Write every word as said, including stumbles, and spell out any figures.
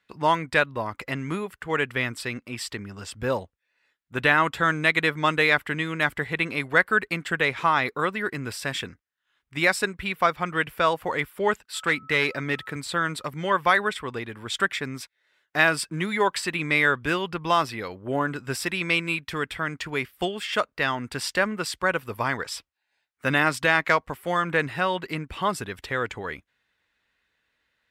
long deadlock and moved toward advancing a stimulus bill. The Dow turned negative Monday afternoon after hitting a record intraday high earlier in the session. The S and P five hundred fell for a fourth straight day amid concerns of more virus-related restrictions, as New York City Mayor Bill de Blasio warned the city may need to return to a full shutdown to stem the spread of the virus. The Nasdaq outperformed and held in positive territory.